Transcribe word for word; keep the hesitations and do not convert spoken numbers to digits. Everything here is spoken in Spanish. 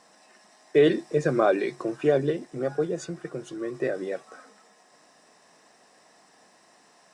Él es amable, confiable y me apoya siempre con su mente abierta.